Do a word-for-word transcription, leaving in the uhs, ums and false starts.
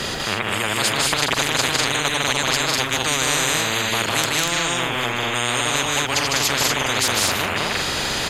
Y además una de las habitaciones que se habían acompañado en este momento de barrillo, polvo, suspensión, de la sala.